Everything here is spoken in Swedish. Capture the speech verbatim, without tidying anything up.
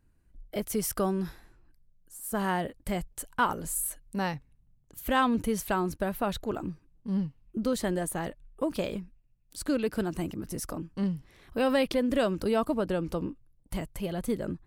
ett syskon så här tätt alls. Nej. Fram tills Frans började förskolan. Mm. Då kände jag så här, okej, okay, skulle kunna tänka mig ett syskon. Mm. Och jag har verkligen drömt, och Jakob har drömt om tätt hela tiden.